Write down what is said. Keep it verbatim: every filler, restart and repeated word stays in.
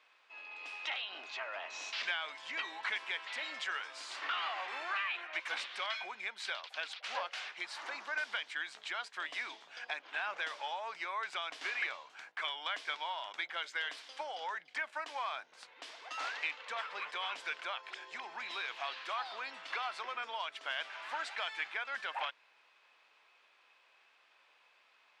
Dangerous. Now you could get dangerous. All right. Because Darkwing himself has plucked his favorite adventures just for you. And now they're all yours on video. Collect them all because there's four different ones. In Darkly Dawns the Duck, you'll relive how Darkwing, Gosalyn, and Launchpad first got together to fight...